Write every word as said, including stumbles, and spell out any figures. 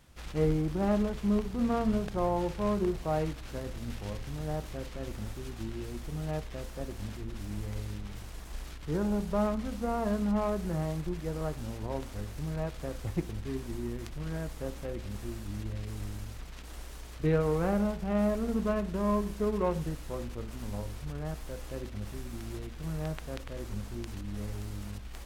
Hey, Bradley's moved among us all for to fight, striking for from the left, that that can do the A, from the left, that that can do the A. Till the bones are dry and hard and hang together like no log turd, from the left, that that can do the A, from the left, that that can do the A. Bill Radloff had a little black dog, so lost his point, put it in the log, from the left, that that can do the A, from the left, that that can do the A.